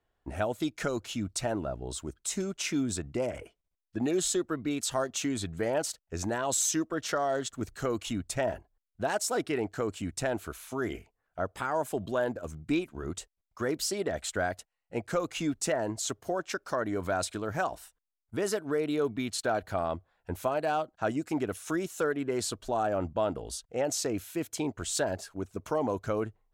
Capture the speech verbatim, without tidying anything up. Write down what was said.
healthy C O Q ten levels with two chews a day. The new Super Beats Heart Chews Advanced is now supercharged with C O Q ten. That's like getting C O Q ten for free. Our powerful blend of beetroot, grapeseed extract, and C O Q ten supports your cardiovascular health. Visit radio beats dot com and find out how you can get a free thirty-day supply on bundles and save fifteen percent with the promo code